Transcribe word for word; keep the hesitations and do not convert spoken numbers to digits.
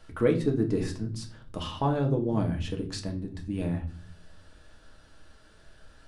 The greater the distance, the higher the wire should extend into the air.